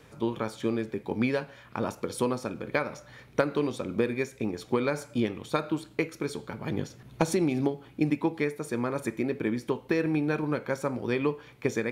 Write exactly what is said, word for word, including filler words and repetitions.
dos raciones de comida a las personas albergadas, tanto en los albergues, en escuelas y en los Atus, Expreso Cabañas. Asimismo, indicó que esta semana se tiene previsto terminar una casa modelo que será